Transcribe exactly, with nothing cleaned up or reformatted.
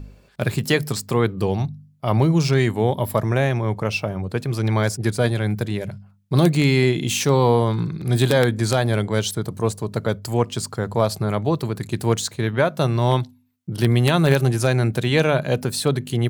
Архитектор строит дом, а мы уже его оформляем и украшаем. Вот этим занимается дизайнер интерьера. Многие еще наделяют дизайнера, говорят, что это просто вот такая творческая классная работа, вы такие творческие ребята, но для меня, наверное, дизайн интерьера — это все-таки не